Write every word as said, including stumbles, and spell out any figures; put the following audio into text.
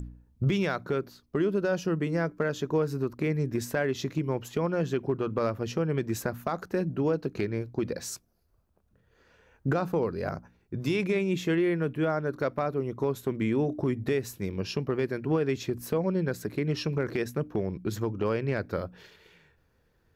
Binjakët. Për ju të dashur binjak, parashikohet se do të keni disa rishikime opsionesh dhe kur do të ballafaqoheni me disa fakte, duhet të keni kujdes. Gafordhja. Djegja e një qeriri në dy anët ka patur një kosto mbi ju, kujdesni më shumë për veten tuaj dhe qetësoni nëse keni shumë kërkesë në punë, zvogëlojeni atë.